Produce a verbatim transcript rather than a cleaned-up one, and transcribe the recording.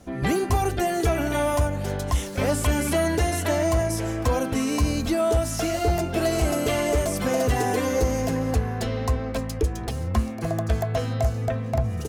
No importa el dolor, estés donde estés, por ti yo siempre esperaré.